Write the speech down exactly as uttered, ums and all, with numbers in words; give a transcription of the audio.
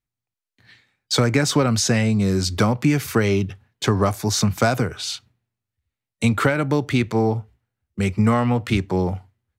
So I guess what I'm saying is don't be afraid to ruffle some feathers. Incredible people make normal people